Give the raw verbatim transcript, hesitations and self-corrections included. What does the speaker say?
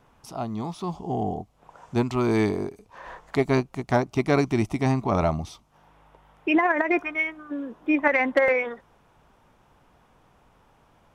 añosos o dentro de qué, qué, qué, qué características encuadramos? Y la verdad que tienen diferentes